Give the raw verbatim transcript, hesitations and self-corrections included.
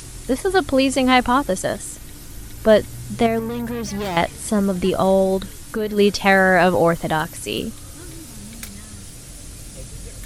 This is a pleasing hypothesis, but there lingers yet some of the old, goodly terror of orthodoxy.